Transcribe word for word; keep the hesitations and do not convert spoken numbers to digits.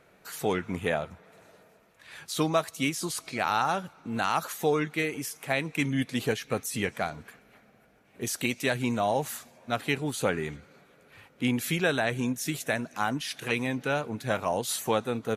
folgen, Herr. So macht Jesus klar, Nachfolge ist kein gemütlicher Spaziergang. Es geht ja hinauf nach Jerusalem. In vielerlei Hinsicht ein anstrengender und herausfordernder